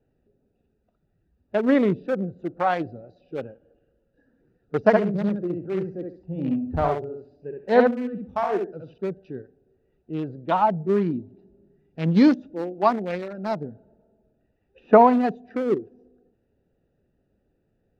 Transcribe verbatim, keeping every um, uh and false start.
That really shouldn't surprise us, should it? For Second Timothy three sixteen tells us that every part of Scripture is God-breathed and useful one way or another, showing us truth,